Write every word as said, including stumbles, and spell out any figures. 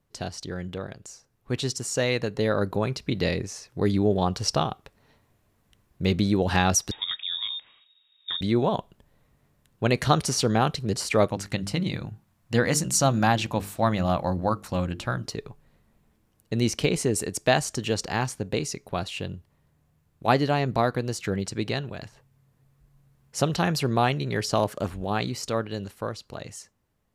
test your endurance, which is to say that there are going to be days where you will want to stop. Maybe you will have specific maybe you won't. When it comes to surmounting the struggle to continue, there isn't some magical formula or workflow to turn to. In these cases, it's best to just ask the basic question, why did I embark on this journey to begin with? Sometimes reminding yourself of why you started in the first place